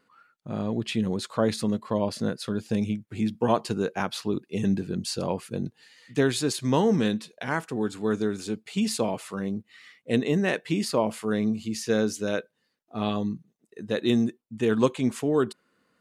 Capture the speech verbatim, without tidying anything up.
uh, which, you know, was Christ on the cross and that sort of thing. He he's brought to the absolute end of himself. And there's this moment afterwards where there's a peace offering. And in that peace offering, he says that, um, that in they're looking forward